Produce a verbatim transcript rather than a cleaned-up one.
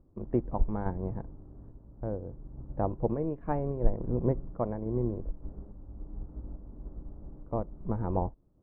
ติดออกมาอย่างเงี้ยฮะเออแต่ผมไม่มีไข้ไม่มีอะไรไม่ก่อนหน้านี้ไม่มีก็มาหาหมอ